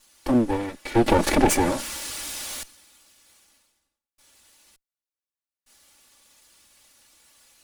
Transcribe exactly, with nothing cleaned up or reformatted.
네, 계획이 어떻게 되세요?